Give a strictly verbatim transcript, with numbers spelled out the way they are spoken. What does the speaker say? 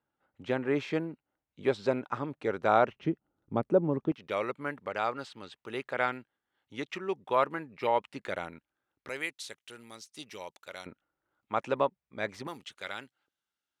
generation یۄس زن اہم کردار چھِ مطلب مُلکٕچ ڈیولپمنٹ بڑاونس منٛز پلے کران ییٚتہِ چھِ لُکھ گورمنٹ جاب تہِ کران پریویٹ سیکٹرن منٛز تہِ جاب کران مطلب میکزِمم چھِ کران